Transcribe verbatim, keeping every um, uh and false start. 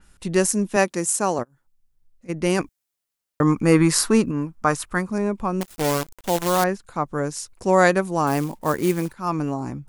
to disinfect a cellar. A damp may be sweetened by sprinkling upon the floor pulverized copperas, chloride of lime, or even common lime.